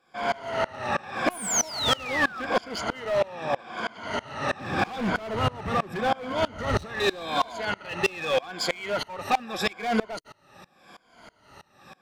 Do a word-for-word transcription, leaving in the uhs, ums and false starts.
Último suspiro. Han tardado, pero al final lo han conseguido. Se han rendido, han seguido esforzándose y creando